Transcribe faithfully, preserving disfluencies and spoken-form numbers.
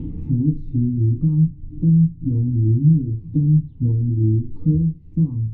扶其鱼缸，灯笼鱼目，灯笼鱼科状